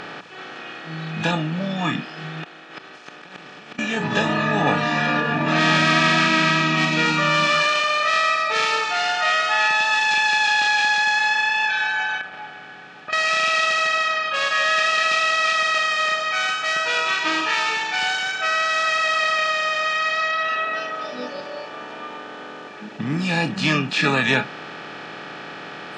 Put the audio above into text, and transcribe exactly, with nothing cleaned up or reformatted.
Домой. Нет, домой. Ни один человек